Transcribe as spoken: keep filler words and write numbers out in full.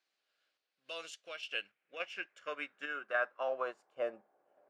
Bonus question. What should Toby do that always can